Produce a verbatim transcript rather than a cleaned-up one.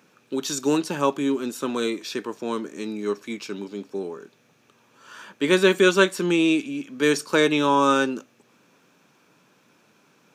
which is going to help you in some way, shape, or form in your future moving forward. Because it feels like to me, there's clarity on